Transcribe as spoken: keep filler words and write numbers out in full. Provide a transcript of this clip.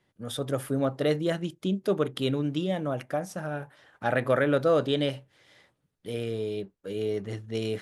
Nosotros fuimos tres días distintos porque en un día no alcanzas a, a recorrerlo todo. Tienes eh, eh, desde